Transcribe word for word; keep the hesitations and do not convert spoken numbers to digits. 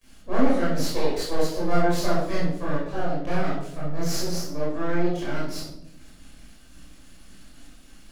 One of her mistakes was to let herself in for a calling down from Missus Loveray Johnson.